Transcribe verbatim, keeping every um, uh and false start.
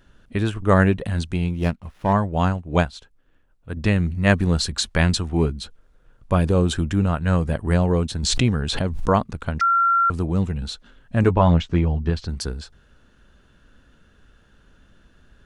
It is regarded as being yet a far wild west, a dim, nebulous expanse of woods, by those who do not know that railroads and steamers have brought the country of the wilderness and abolished the old distances.